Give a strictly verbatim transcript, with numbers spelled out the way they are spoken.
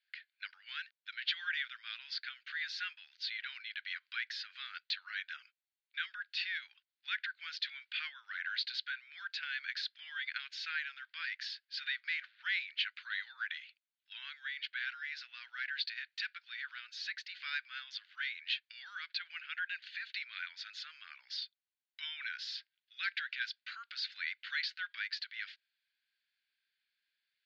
Number one, the majority of their models come pre-assembled, so you don't need to be a bike savant to ride them. Number two, Lectric wants to empower riders to spend more time exploring outside on their bikes, so they've made range a priority. Long-range batteries allow riders to hit typically around sixty-five miles of range, or up to one hundred fifty miles on some models. Bonus, Lectric has purposefully priced their bikes to be a